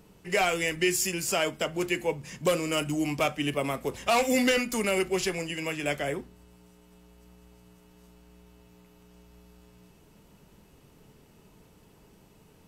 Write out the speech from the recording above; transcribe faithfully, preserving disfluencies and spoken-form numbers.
Gare imbécile ça ou t'a boté comme bon ou nan dou m'pa pile pas ma côte. Ou même tout nan reprocher mon qui vient manger la caillou.